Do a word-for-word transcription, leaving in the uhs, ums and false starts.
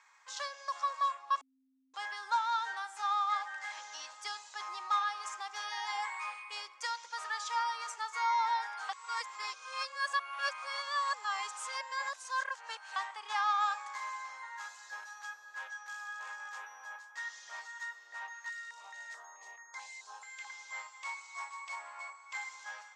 вершину холма повело назад. Идет, поднимаясь наверх, идет, возвращаясь назад. И не запретенной семь сорок пять отряд.